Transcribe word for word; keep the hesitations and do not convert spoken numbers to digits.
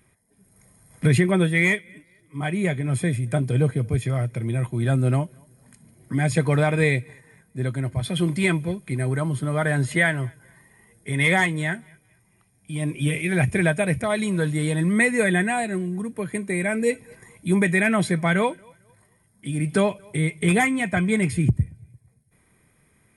Recién cuando llegué, María, que no sé si tanto elogio después se va a terminar jubilando o no, me hace acordar de, de lo que nos pasó hace un tiempo, que inauguramos un hogar de ancianos en Egaña, y, en, y era las tres de la tarde, estaba lindo el día, y en el medio de la nada era un grupo de gente grande, y un veterano se paró y gritó, eh, Egaña también existe.